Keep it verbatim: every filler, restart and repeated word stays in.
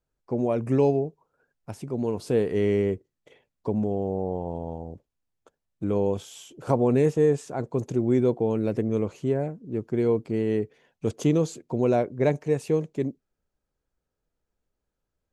como al globo, así como, no sé, eh, como los japoneses han contribuido con la tecnología, yo creo que los chinos, como la gran creación que